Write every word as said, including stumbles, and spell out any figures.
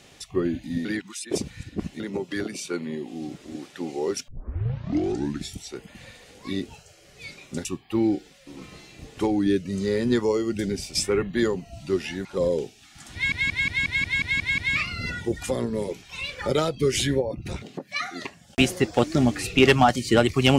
i Ligusis ili mobilisani u, u tu vojsku. Borili su se i znači, tu, to ujedinjenje Vojvodine sa Srbijom doživio kao bukvalno radost života. Vi ste potomak Spire Matića, da li po njemu